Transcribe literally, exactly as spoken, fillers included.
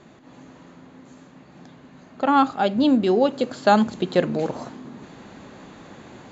крах одним биотик санкт петербург